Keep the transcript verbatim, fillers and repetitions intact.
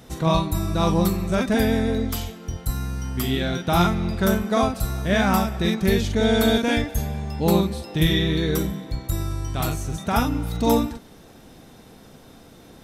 Kommt auf unser Tisch. Wir danken Gott, er hat den Tisch gedeckt und dir, dass es dampft und